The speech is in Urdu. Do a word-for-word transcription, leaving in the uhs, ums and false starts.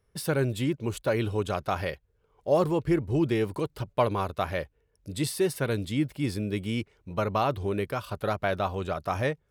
سرنجیت مشتعل ہو جاتا ہے اور وہ پھر بھودیو کو تھپڑ مارتا ہے، جس سے سرنجیت کی زندگی برباد ہونے کا خطرہ پیدا ہو جاتا ہے۔